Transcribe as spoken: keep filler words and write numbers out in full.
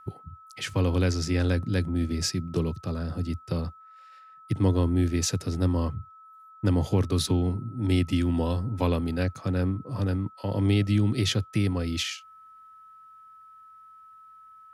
És valahol ez az ilyen leg, legművészibb dolog talán, hogy itt, a, itt maga a művészet az nem a, nem a hordozó médiuma valaminek, hanem, hanem a médium és a téma is